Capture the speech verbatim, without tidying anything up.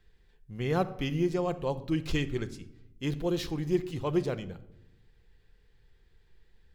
মেয়াদ পেরিয়ে যাওয়া টক দই খেয়ে ফেলেছি, এরপরে শরীরের কি হবে জানি না।